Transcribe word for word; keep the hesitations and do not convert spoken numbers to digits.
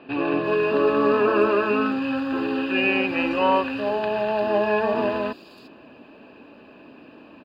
singing a song.